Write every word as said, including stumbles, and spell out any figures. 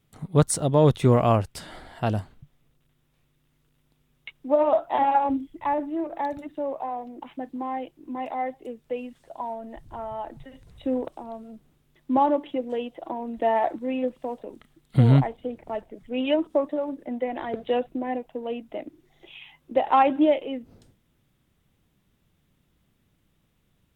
What's about your art, Hala? Well, um, as you as you saw, um, Ahmed, my my art is based on uh, just to um, manipulate on the real photos. So Mm-hmm. I take like the real photos and then I just manipulate them. The idea is